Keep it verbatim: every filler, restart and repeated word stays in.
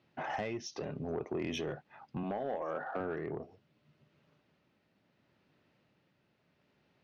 hasten with leisure, more hurry with